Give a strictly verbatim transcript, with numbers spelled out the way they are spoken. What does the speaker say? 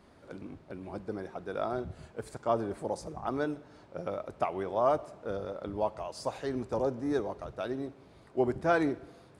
المهدمة لحد الآن، افتقاد لفرص العمل، التعويضات، الواقع الصحي المتردي، الواقع التعليمي. وبالتالي